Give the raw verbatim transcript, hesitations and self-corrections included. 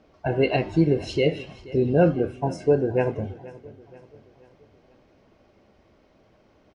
avait acquis le fief de noble François de Verdun.